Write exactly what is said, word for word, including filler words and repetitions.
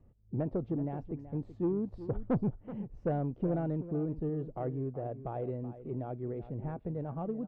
Mental gymnastics ensued. Some, some QAnon influencers argued that Biden's inauguration happened in a Hollywood